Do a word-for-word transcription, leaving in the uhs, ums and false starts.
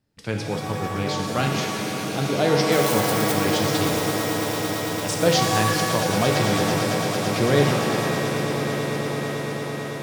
Defence Force Public Relations Branch, and the Irish Air Force Public Relations Team. A special thanks to Corporal Michael Miller, the curator.